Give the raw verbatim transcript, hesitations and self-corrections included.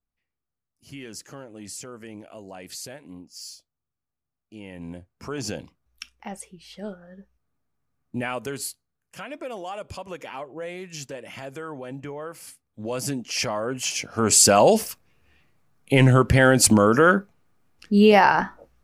he is currently serving a life sentence in prison. As he should. Now, there's kind of been a lot of public outrage that Heather Wendorf wasn't charged herself in her parents' murder. Yeah.